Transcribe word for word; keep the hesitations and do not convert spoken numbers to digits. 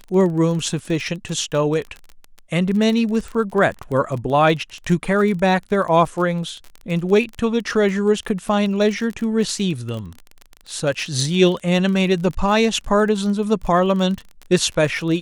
or room sufficient to stow it, and many with regret were obliged to carry back their offerings and wait till the treasurers could find leisure to receive them. Such zeal animated the pious partisans of the Parliament, especially